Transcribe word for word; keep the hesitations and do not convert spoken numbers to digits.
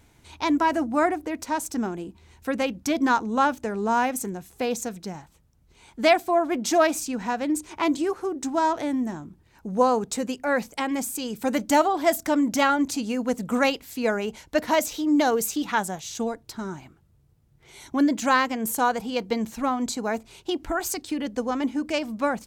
and by the word of their testimony, for they did not love their lives in the face of death. Therefore rejoice, you heavens, and you who dwell in them. Woe to the earth and the sea, for the devil has come down to you with great fury, because he knows he has a short time. When the dragon saw that he had been thrown to earth, he persecuted the woman who gave birth